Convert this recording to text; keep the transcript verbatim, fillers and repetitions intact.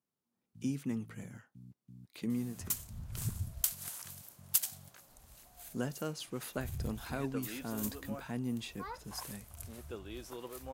evening prayer, community. Let us reflect on how we found companionship this day. You hit the leaves a little bit more.